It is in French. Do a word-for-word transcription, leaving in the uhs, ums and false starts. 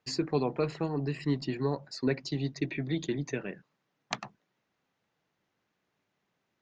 cependant pas fin définitivement à son activité publique et littéraire.